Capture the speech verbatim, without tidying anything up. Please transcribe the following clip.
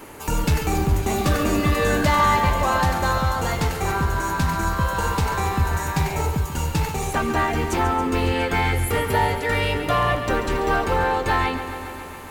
Somebody tell me this is a dream, but go to a world I